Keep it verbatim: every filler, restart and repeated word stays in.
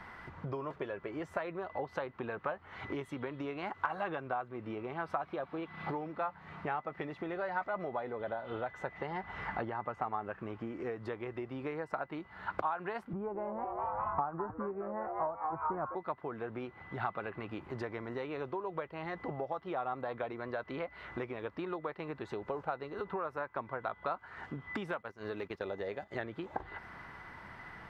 दोनों पिलर पे, इस साइड में आउट साइड पिलर पर एसी वेंट दिए गए हैं, अलग अंदाज में दिए गए हैं। और साथ ही आपको एक क्रोम का यहाँ पर फिनिश मिलेगा। यहाँ पर आप मोबाइल वगैरह रख सकते हैं, यहाँ पर सामान रखने की जगह दे दी गई है। साथ ही आर्मरेस्ट दिए गए हैं, आर्मरेस्ट दिए गए हैं और इसमें आपको कप होल्डर भी यहाँ पर रखने की जगह मिल जाएगी। अगर दो लोग बैठे हैं तो बहुत ही आरामदायक गाड़ी बन जाती है, लेकिन अगर तीन लोग बैठेंगे तो इसे ऊपर उठा देंगे तो थोड़ा सा कंफर्ट आपका तीसरा पैसेंजर लेके चला जाएगा, यानी कि